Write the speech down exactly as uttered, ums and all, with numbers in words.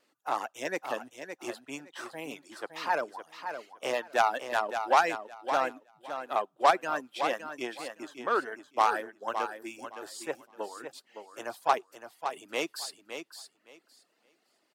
Uh, Anakin, uh, Anakin is being trained. He's a Padawan. He's a Padawan. And, uh, and uh, uh, Qui-Gon, John, uh, Qui-Gon Jinn is, is murdered is by one by of the, one of the Sith Lords in a fight. In a fight, he makes he makes he makes